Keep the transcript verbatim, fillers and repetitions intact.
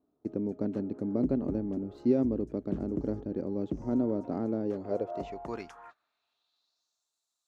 ditemukan dan dikembangkan oleh manusia merupakan anugerah dari Allah Subhanahu wa Ta'ala yang harus disyukuri.